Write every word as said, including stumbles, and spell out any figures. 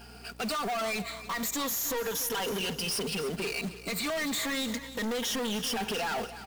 But don't worry, I'm still sort of slightly a decent human being. If you're intrigued, then make sure you check it out.